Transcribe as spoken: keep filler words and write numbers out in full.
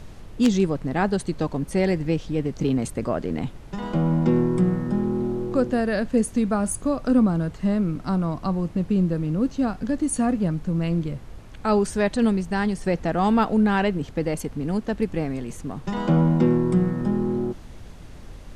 i životne radosti tokom cele dve hiljade trinaeste. godine. Kotar festui basko romanot hem, ano avutne pinda minutja gati sargjam tumenge. A u svečanom izdanju Sveta Roma u narednih pedeset minuta pripremili smo